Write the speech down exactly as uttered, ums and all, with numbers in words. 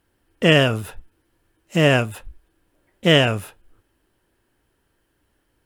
Ev, Ev, Ev.